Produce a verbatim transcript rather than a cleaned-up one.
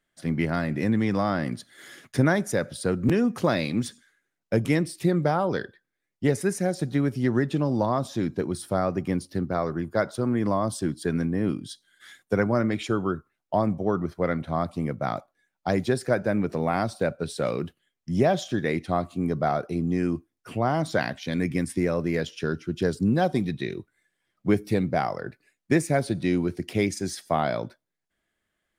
behind enemy lines. Tonight's episode, new claims against Tim Ballard. Yes, this has to do with the original lawsuit that was filed against Tim Ballard. We've got so many lawsuits in the news that I want to make sure we're on board with what I'm talking about. I just got done with the last episode yesterday talking about a new class action against the L D S Church, which has nothing to do with Tim Ballard. This has to do with the cases filed